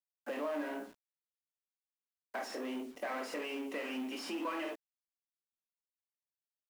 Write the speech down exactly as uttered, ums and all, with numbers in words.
peruana, hace veinte, hace veinte, veinticinco años